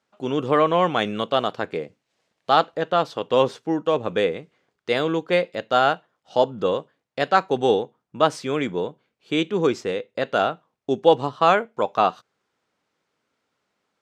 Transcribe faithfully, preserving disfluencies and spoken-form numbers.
কোনো ধৰণৰ মান্যতা নাথাকে, তাত এটা স্বতঃস্ফূৰ্তভাৱে তেওঁলোকে এটা শব্দ এটা ক'ব বা চিঞৰিব, সেইটো হৈছে এটা উপভাষাৰ প্ৰকাশ।